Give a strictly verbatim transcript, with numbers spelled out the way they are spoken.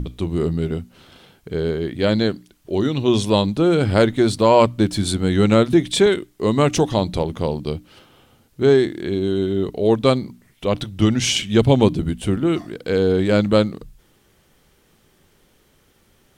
bu Ömer'i. Ee, yani oyun hızlandı, herkes daha atletizme yöneldikçe Ömer çok hantal kaldı. Ve e, oradan artık dönüş yapamadı bir türlü. E, yani ben